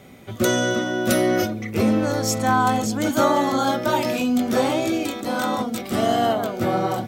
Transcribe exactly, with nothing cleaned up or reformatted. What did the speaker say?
In the stars with all the backing, they don't care what